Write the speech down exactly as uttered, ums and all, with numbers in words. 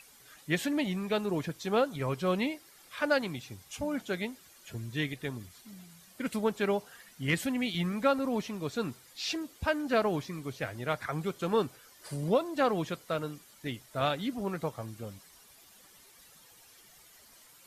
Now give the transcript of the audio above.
예수님은 인간으로 오셨지만 여전히 하나님이신 초월적인 존재이기 때문입니다. 그리고 두 번째로 예수님이 인간으로 오신 것은 심판자로 오신 것이 아니라 강조점은 구원자로 오셨다는 데 있다. 이 부분을 더 강조합니다.